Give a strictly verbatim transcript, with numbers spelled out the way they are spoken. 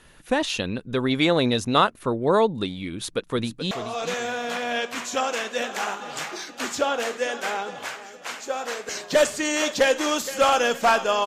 Confession, the revealing is not for worldly use, but for the e